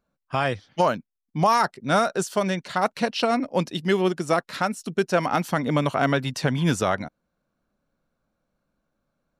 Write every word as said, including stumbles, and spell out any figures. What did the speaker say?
Hi. Moin. Marc, ne, ist von den Cardcatchern und ich, mir wurde gesagt, kannst du bitte am Anfang immer noch einmal die Termine sagen?